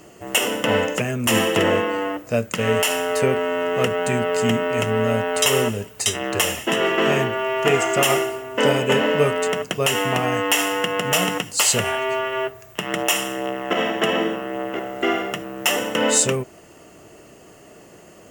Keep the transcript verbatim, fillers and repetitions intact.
on Family Day that they took a dookie in the toilet today, and they thought that it looked like my nutsack. So